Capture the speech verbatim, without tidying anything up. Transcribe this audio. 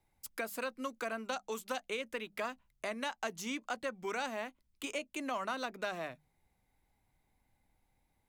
ਕਸਰਤ ਨੂੰ ਕਰਨ ਦਾ ਉਸ ਦਾ ਇਹ ਤਰੀਕਾ ਇੰਨਾ ਅਜੀਬ ਅਤੇ ਬੁਰਾ ਹੈ ਕਿ ਇਹ ਘਿਣਾਉਣਾ ਲੱਗਦਾ ਹੈ।